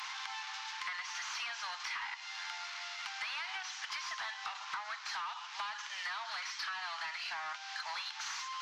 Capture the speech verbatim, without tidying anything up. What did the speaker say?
and it's the seasonal tag. The youngest participant of our top but now less title than her colleagues.